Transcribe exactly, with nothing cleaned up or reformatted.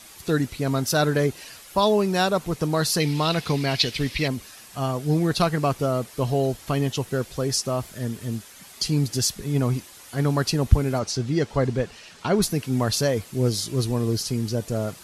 thirty p.m. on Saturday. Following that up with the Marseille-Monaco match at three p.m. Uh, when we were talking about the the whole financial fair play stuff and, and teams, dis- you know, he, I know Martino pointed out Sevilla quite a bit. I was thinking Marseille was, was one of those teams that uh,